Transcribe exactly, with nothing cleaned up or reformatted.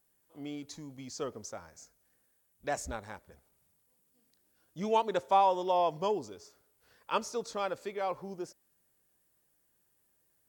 me to be circumcised. That's not happening. You want me to follow the law of Moses. I'm still trying to figure out who this